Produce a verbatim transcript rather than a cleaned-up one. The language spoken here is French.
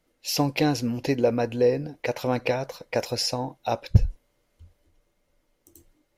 cent quinze montée de la Madeleine, quatre-vingt-quatre, quatre cents, Apt